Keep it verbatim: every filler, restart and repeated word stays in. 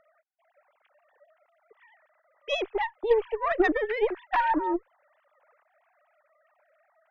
Песня, им сегодня дожили к штабу.